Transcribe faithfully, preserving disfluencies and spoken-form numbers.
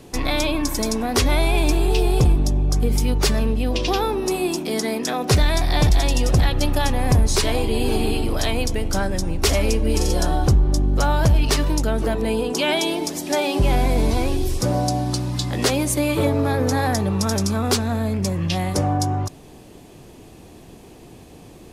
Name, say my name. If you claim you want me, it ain't no thing. You acting kinda shady. You ain't been calling me baby, yeah. Boy, you can go stop playing games, playing games. I know you say it in my line, I'm on your mind.